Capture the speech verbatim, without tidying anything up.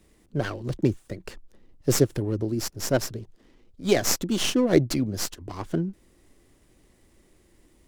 Now, let me think, as if there were the least necessity. Yes, to be sure I do, Mister Boffin.